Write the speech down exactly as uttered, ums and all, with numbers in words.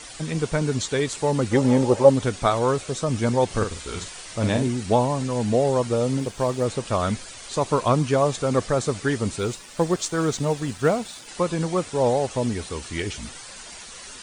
and independent states form a union with limited powers for some general purposes, and any one or more of them in the progress of time suffer unjust and oppressive grievances for which there is no redress but in a withdrawal from the association.